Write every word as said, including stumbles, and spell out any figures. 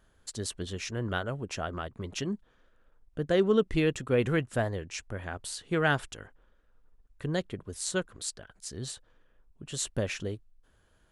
disposition and manner which I might mention, but they will appear to greater advantage, perhaps, hereafter, connected with circumstances which especially